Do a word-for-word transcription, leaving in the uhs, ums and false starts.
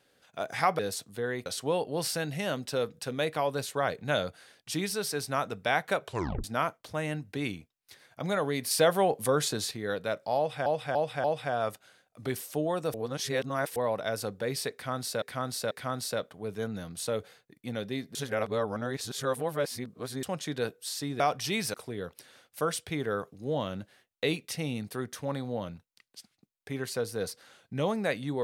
Uh, how about this? Very, we'll, we'll send him to, to make all this right. No, Jesus is not the backup plan. He's not plan B. I'm going to read several verses here that all have, all have, all have, all have before the world as a basic concept, concept, concept within them. So, you know, these, I just want you to see about Jesus clear. First Peter one, eighteen through twenty-one. Peter says this, knowing that you are